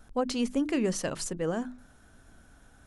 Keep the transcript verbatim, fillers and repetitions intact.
What do you think of yourself, Sibylla?